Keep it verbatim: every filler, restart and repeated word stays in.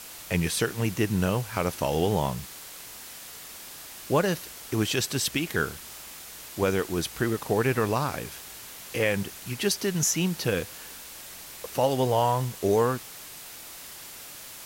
and you certainly didn't know how to follow along. What if it was just a speaker, whether it was pre-recorded or live, and you just didn't seem to follow along or